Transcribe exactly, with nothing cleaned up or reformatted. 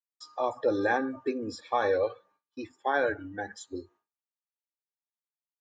After Lanting's hire, he fired Maxwell.